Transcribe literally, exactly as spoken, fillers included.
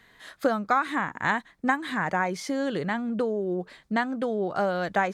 เฟืองก็หานั่งหารายชื่อหรือนั่งดูนั่งดูเอ่อราย